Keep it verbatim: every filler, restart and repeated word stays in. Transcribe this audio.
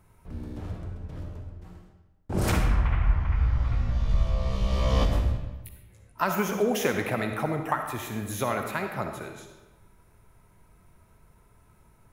As was also becoming common practice in the design of tank hunters,